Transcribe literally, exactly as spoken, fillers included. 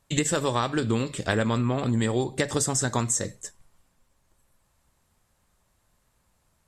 Défavorable donc à l'amendement numéro quatre cent cinquante-sept.